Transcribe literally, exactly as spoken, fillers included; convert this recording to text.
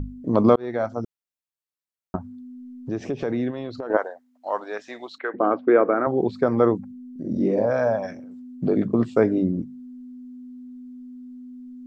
मतलब एक ऐसा जिसके शरीर में ही उसका घर है, और जैसे ही उसके पास कोई आता है ना वो उसके अंदर। ये बिल्कुल सही।